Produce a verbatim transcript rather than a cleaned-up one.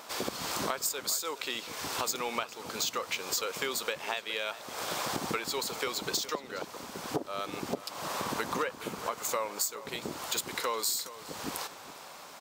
I have to say the Silky has an all-metal construction, so it feels a bit heavier, but it also feels a bit stronger. Um, the grip I prefer on the Silky, just because